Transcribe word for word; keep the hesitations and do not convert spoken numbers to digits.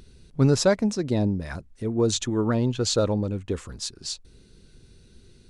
When the seconds again met, it was to arrange a settlement of differences.